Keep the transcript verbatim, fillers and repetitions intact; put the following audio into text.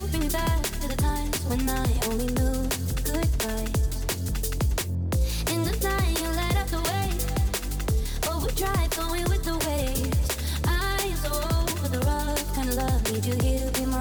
Bring me back to the times when I only knew goodbyes. In the night you light up the way, overdrive going with the waves. I so over the rough kind of love, need you here to be my